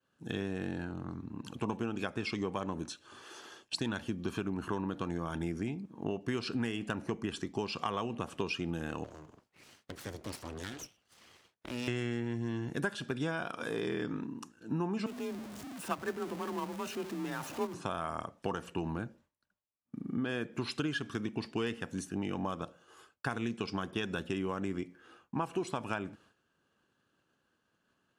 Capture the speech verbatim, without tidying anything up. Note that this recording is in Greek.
ε, τον οποίο αντικατέστησε ο Γιοβάνοβιτς στην αρχή του δεύτερου ημιχρόνου με τον Ιωαννίδη, ο οποίος ναι ήταν πιο πιεστικός, αλλά ούτε αυτός είναι ο επιθετικός χρονιάς. Ε, εντάξει παιδιά, ε, νομίζω ότι θα πρέπει να το πάρουμε απόφαση ότι με αυτόν θα πορευτούμε, με τους τρεις επιθετικούς που έχει αυτή τη στιγμή η ομάδα, Καρλίτος, Μακέντα και Ιωαννίδη. Με αυτούς θα βγάλει